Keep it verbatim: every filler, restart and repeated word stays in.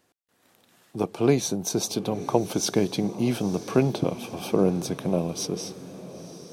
The police insisted on confiscating even the printer for forensic analysis.